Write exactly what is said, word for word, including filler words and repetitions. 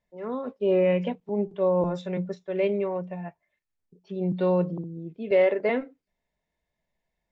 No, che che appunto sono in questo legno, cioè tinto di di verde